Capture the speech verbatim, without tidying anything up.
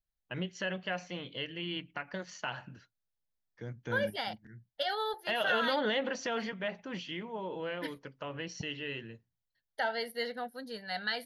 Mas me disseram que assim, ele tá cansado cantando, Pois é, entendeu? eu ouvi Eu, eu falar, não lembro se é o Gilberto Gil ou, ou é outro, talvez seja ele. talvez esteja confundindo, né? Mas